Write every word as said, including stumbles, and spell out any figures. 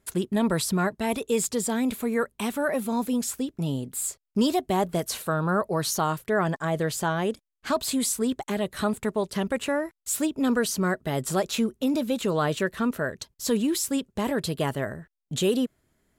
Sleep Number Smart Bed is designed for your ever-evolving sleep needs. Need a bed that's firmer or softer on either side? Helps you sleep at a comfortable temperature? Sleep Number Smart Beds let you individualize your comfort, so you sleep better together. J D